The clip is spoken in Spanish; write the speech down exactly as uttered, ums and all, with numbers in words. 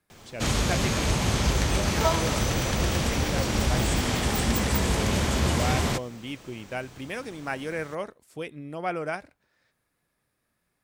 O sea, fíjate que jugar con Bitcoin y tal. Primero que mi mayor error fue no valorar